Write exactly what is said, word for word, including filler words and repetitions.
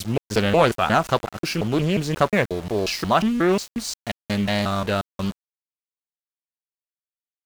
than more than a couple of movies and couple of mushrooms and and um